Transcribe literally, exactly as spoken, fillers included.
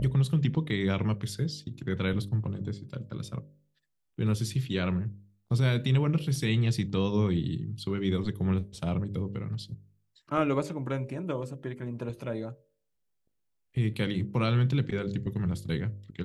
Yo conozco un tipo que arma P Cs y que te trae los componentes y tal, te las arma. Pero no sé si fiarme. O sea, tiene buenas reseñas y todo y sube videos de cómo las arma y todo, pero no sé. Ah, ¿lo vas a comprar en tienda o vas a pedir que alguien te los traiga? Eh, que alguien- probablemente le pida al tipo que me las traiga, porque